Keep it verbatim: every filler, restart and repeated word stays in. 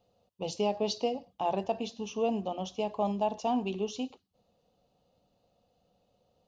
Besteak beste, arreta piztu zuen Donostiako hondartzan biluzik.